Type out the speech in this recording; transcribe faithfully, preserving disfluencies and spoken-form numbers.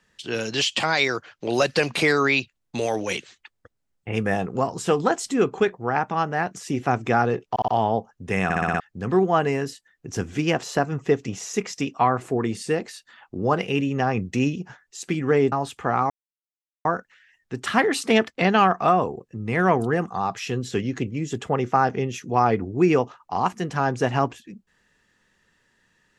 uh, this tire will let them carry more weight. Amen. Well, so let's do a quick wrap on that, see if I've got it all down. Number one is it's a V F seven fifty sixty R forty-six, one eighty-nine D, speed rated miles per hour. The tire stamped N R O, narrow rim option, so you could use a twenty-five inch wide wheel. Oftentimes that helps